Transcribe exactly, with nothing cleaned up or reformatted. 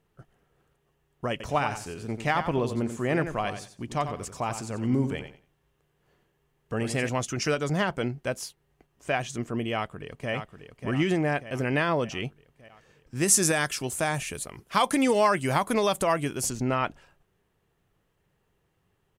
Right, classes. In capitalism and free enterprise, we talked about this, classes are moving. Bernie Sanders wants to ensure that doesn't happen. That's fascism for mediocrity, okay? We're using that as an analogy. This is actual fascism. How can you argue, how can the left argue that this is not